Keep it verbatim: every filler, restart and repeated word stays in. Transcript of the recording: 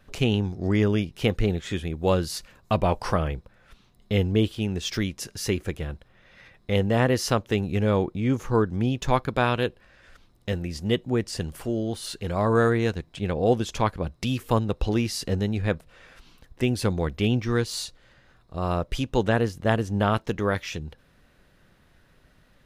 came really, campaign, excuse me, was about crime and making the streets safe again. And that is something, you know, you've heard me talk about it, and these nitwits and fools in our area that, you know, all this talk about defund the police, and then you have things are more dangerous. Uh, people, that is that is not the direction.